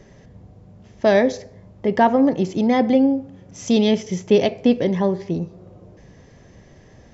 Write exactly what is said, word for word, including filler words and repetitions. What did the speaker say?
First, the government is enabling seniors to stay active and healthy.